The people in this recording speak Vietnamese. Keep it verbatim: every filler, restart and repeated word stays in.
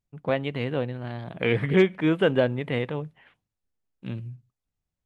quen như thế rồi nên là ừ, cứ cứ dần dần như thế thôi. Ừ.